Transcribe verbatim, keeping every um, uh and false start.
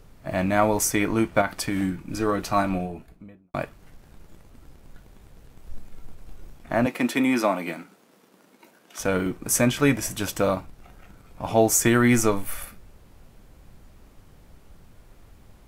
And now we'll see it loop back to zero time or midnight. And it continues on again. So essentially this is just a, a whole series of